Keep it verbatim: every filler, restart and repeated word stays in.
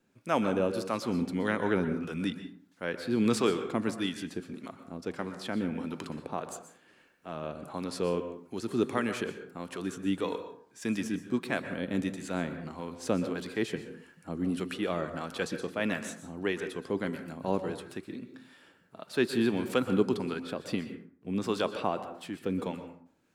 那我们来聊，就是当时我们怎么 organize 的能力 ，right？ 其实我们那时候有 conference lead 是 Tiffany 嘛，然后在 conference 下面我们很多不同的 pods， 呃，然后那时候我是负责 partnership， 然后 Jolie 是 legal，Cindy 是 bootcamp，right？Andy design， 然后 Sun 做 education， 然后 Rini 做 P R， 然后 Jessie 做 finance， 然后 Ray 在做 programming， 然后 Oliver 在做 ticketing， 啊、呃，所以其实我们分很多不同的小 team， 我们那时候叫 pod 去分工。